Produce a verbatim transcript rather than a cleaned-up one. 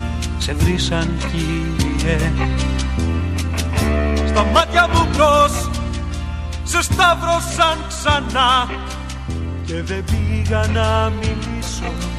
Σε βρίσαν Κύριε. Στα μάτια μου μπρος σε σταύρωσαν ξανά και δεν πήγα να μιλήσω